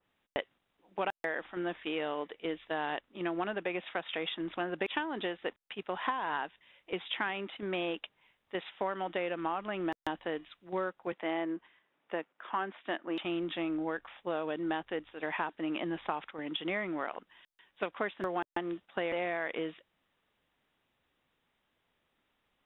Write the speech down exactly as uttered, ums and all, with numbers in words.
what I hear from the field is that, you know, one of the biggest frustrations, one of the big challenges that people have is trying to make this formal data modeling methods work within the constantly changing workflow and methods that are happening in the software engineering world. So, of course, the number one player there is